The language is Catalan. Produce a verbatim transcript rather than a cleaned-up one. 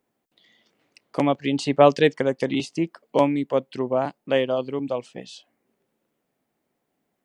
Com a principal tret característic hom hi pot trobar l'aeròdrom d'Alfés.